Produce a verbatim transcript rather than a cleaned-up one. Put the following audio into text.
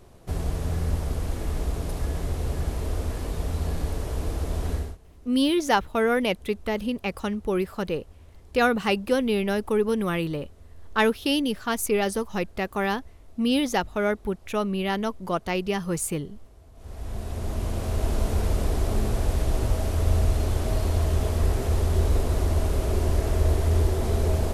মীৰ জাফৰৰ নেতৃত্বাধীন এখন পৰিষদে তেওঁৰ ভাগ্য নিৰ্ণয় কৰিব নোৱাৰিলে আৰু সেই নিশা ছিৰাজক হত্যা কৰা মীৰ জাফৰৰ পুত্ৰ মিৰাণক গতাই দিয়া হৈছিল।